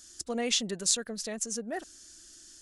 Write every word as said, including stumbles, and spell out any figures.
Explanation: did the circumstances admit